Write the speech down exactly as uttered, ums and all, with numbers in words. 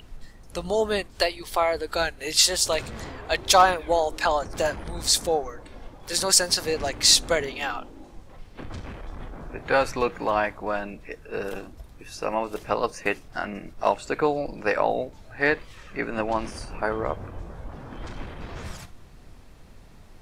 the moment that you fire the gun, it's just like a giant wall of pellets that moves forward. There's no sense of it like spreading out. It does look like when uh, if some of the pellets hit an obstacle, they all hit, even the ones higher up.